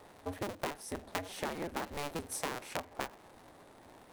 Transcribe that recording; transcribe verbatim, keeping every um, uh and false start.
rhywbeth sy'n plesio i'w fannu fwyta o'r siopa.